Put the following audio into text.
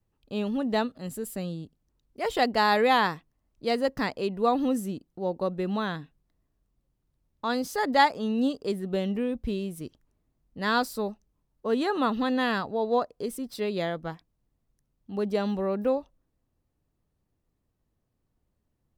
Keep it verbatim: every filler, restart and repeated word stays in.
nhu dɛm nsesan yi. Yɛhwɛ gare a yɛdze ka edua ho dzi wɔ gɔbɛ mu a, ɔnhyɛ da nnyi edzibandur pii dzi, naaso oye ma hɔn a wɔwɔ esikyire yarba, mogyamborodo,